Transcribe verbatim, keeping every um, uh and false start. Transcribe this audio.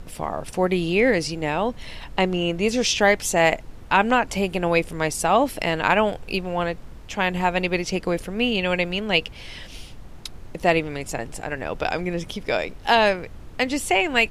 for forty years, you know. I mean, these are stripes that I'm not taking away from myself, and I don't even want to try and have anybody take away from me, you know what I mean? Like, if that even made sense, I don't know, but I'm gonna keep going. Um, I'm just saying, like,